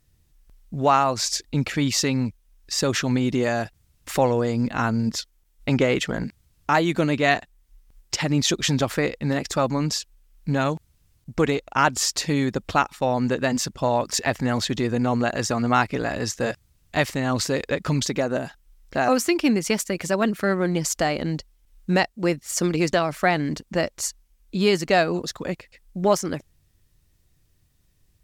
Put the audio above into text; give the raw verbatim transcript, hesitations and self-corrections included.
whilst increasing social media following and engagement. Are you going to get ten instructions off it in the next twelve months? No. But it adds to the platform that then supports everything else we do, the non-letters on the market letters, the everything else that, that comes together. That... I was thinking this yesterday because I went for a run yesterday and met with somebody who's now a friend that years ago, it was quick, wasn't a